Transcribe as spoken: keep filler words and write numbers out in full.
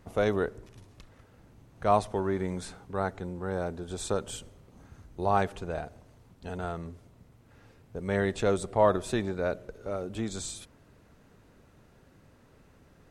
My favorite gospel readings, Bracken read, there's just such life to that. And um, that Mary chose the part of seated at uh, Jesus'